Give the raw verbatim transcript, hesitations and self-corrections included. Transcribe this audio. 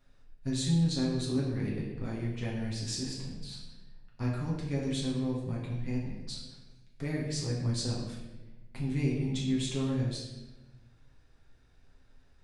As soon as I was liberated by your generous assistance, I called together several of my companions, fairies like myself, conveyed into your storehouse.